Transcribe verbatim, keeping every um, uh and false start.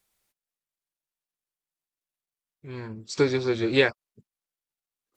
Hmm, setuju setuju. Iya,